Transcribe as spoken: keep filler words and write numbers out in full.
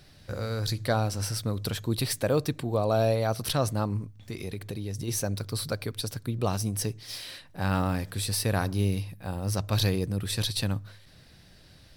říká, zase jsme u trošku u těch stereotypů, ale já to třeba znám, ty Iry, který jezdí sem, tak to jsou taky občas takový blázníci, jakože si rádi zapařejí, jednoduše řečeno.